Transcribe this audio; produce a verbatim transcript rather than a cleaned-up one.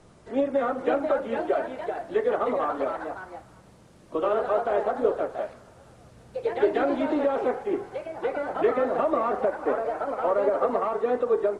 कश्मीर में हम जंग तो जीत गए, लेकिन हम हार गए। खुदा न खास्ता ऐसा भी हो सकता है कि जंग जीती जा सकती, लेकिन हम हार सकते हैं, और अगर हम हार जाए तो वो जंग